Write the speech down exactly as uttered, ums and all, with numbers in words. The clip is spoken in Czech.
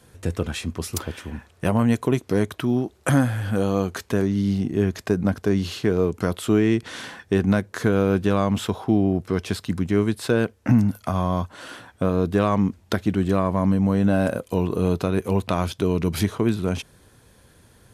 této našim posluchačům? Já mám několik projektů, který, na kterých pracuji. Jednak dělám sochu pro České Budějovice a dělám, taky dodělávám mimo jiné tady oltář do, do Břichovic, do naší